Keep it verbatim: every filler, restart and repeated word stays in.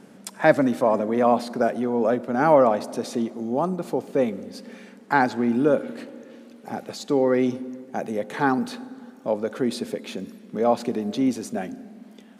Heavenly Father, we ask that you will open our eyes to see wonderful things as we look at the story, at the account of the crucifixion. We ask it in Jesus' name.